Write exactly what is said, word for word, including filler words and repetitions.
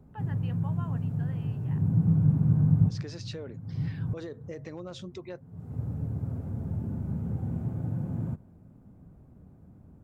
Pasatiempo favorito de ella. Es que ese es chévere. Oye, eh, tengo un asunto que